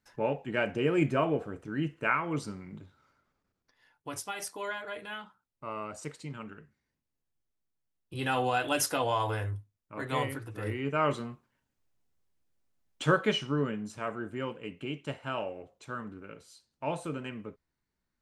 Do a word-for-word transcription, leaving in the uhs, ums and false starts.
Well, you got Daily Double for three thousand. What's my score at right now? Uh, sixteen hundred. You know what? Let's go all in. We're going Okay, for the big. three thousand. Turkish ruins have revealed a gate to hell termed this. Also the name of a